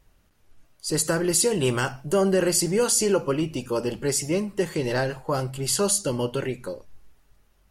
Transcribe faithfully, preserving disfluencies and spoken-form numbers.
Se estableció en Lima, donde recibió asilo político del presidente general Juan Crisóstomo Torrico.